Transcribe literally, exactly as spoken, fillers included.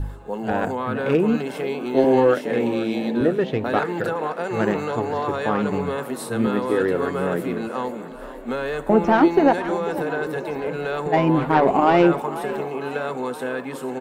uh, an aid or a limiting factor when it comes to finding new material and new ideas? Well, to answer that, explain how I